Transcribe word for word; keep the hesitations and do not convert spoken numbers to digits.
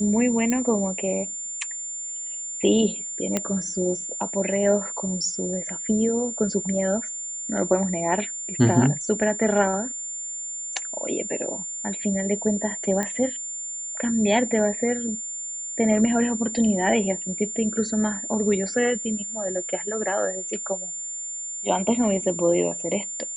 muy bueno, como que sí, viene con sus aporreos, con sus desafíos, con sus miedos, no lo podemos negar, Ujú. está súper aterrada. Oye, pero al final de cuentas te va a hacer cambiar, te va a hacer tener mejores oportunidades y a sentirte incluso más orgulloso de ti mismo, de lo que has logrado. Es decir, como yo antes no hubiese podido hacer esto.